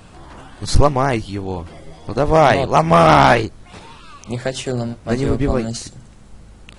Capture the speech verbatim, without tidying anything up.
Ну сломай его. Ну давай, вот. Ломай! Не хочу ломать. Да не убивай.